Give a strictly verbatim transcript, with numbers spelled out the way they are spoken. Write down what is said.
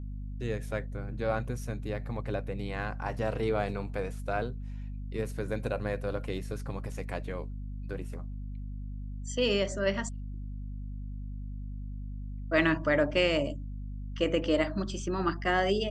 Sí, exacto. Yo antes sentía como que la tenía allá arriba en un pedestal y después de enterarme de todo lo que hizo es como que se cayó durísimo. Sí, eso es así. Bueno, espero que, que te quieras muchísimo más cada día